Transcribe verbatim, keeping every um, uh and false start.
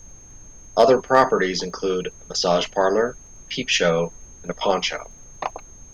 Other properties include a massage parlour, peep show and a pawn shop.